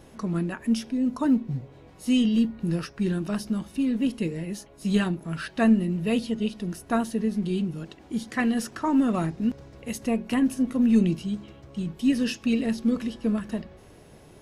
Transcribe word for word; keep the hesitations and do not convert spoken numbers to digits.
Commander anspielen konnten. Sie liebten das Spiel und was noch viel wichtiger ist, sie haben verstanden, in welche Richtung Star Citizen gehen wird. Ich kann es kaum erwarten, es der ganzen Community, die dieses Spiel erst möglich gemacht hat,